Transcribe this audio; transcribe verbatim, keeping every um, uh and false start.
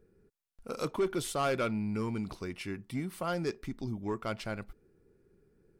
A quick aside on nomenclature, do you find that people who work on China